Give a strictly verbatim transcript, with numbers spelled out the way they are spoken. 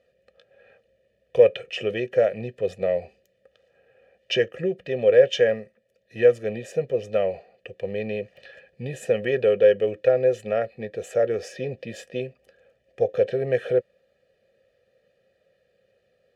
kot človeka ni poznal. Če kljub temu reče, jaz ga nisem poznal, to pomeni, nisem vedel, da je bil ta neznatni tesarjev sin tisti, po katerem je